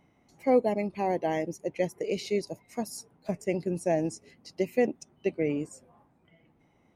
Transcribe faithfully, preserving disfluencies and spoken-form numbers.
Programming paradigms address the issues of cross-cutting concerns to different degrees.